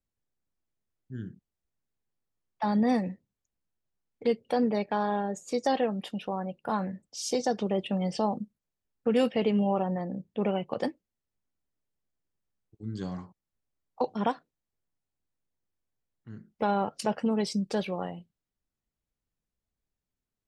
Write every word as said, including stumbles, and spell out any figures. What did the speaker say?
음. 나는 일단 내가 시자를 엄청 좋아하니까 시자 노래 중에서 브류베리모어라는 노래가 있거든? 뭔지 알아. 어, 알아? 음. 나, 나 그 노래 진짜 좋아해.